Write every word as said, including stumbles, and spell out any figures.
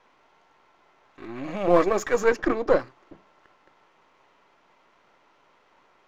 Можно сказать, круто.